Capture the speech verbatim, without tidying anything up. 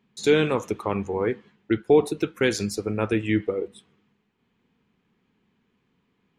Stern of the convoy reported the presence of another U-boat.